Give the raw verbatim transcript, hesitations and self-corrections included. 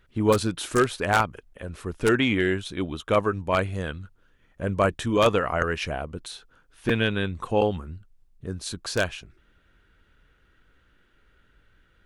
He was its first abbot, and for thirty years it was governed by him and by two other Irish abbots, Finan and Coleman, in succession.